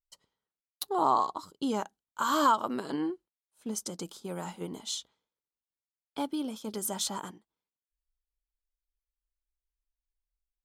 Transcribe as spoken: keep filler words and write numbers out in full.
»Och, ihr Armen«, flüsterte Kira höhnisch. Abby lächelte Sascha an.